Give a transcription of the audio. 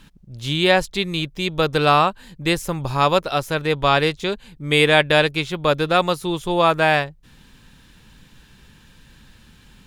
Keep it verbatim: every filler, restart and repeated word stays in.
GST नीति बदलाऽ दे संभावत असर दे बारे च मेरा डर किश बधदा मसूस होआ दा ऐ।